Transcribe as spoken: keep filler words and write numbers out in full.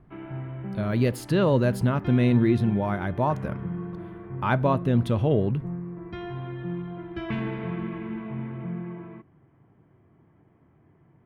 Uh, yet still, that's not the main reason why I bought them. I bought them to hold